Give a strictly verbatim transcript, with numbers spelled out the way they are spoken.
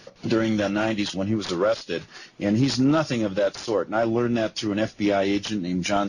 during the nineties when he was arrested, and he's nothing of that sort. And I learned that through an F B I agent named John